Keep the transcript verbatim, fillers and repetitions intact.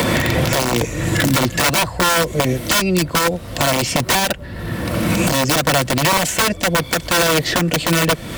eh, del trabajo eh, técnico para visitar, eh, ya para tener la oferta por parte de la Dirección Regional de